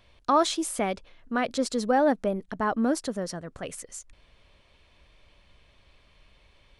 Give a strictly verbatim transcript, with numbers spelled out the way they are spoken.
All she said might just as well have been about most of those other places.